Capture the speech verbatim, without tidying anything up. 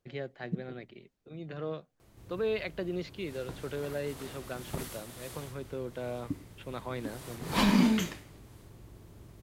কি আর থাকবে না নাকি? তুমি ধরো, তবে একটা জিনিস কি, ধরো ছোটবেলায় যেসব গান শুনতাম এখন হয়তো ওটা শোনা হয় না, মানে